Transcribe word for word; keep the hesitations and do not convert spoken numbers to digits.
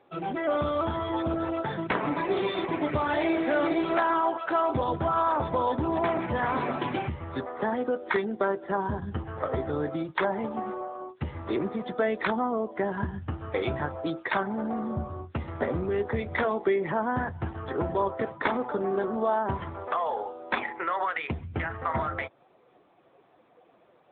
เขาบอกว่าบอกหัวใจสุดท้ายก็ถึงปลายทางปล่อยตัวดีใจเตรียมที่จะไปขอโอกาสไปหักอีกครั้งแต่เมื่อเคยเข้าไปหาจะบอกกับเขาคนนั้นว่า Oh, nobody, just someone